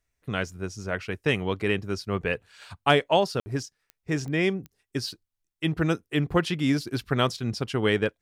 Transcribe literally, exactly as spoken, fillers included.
recognize that this is actually a thing. We'll get into this in a bit. I also his his name is in in Portuguese is pronounced in such a way that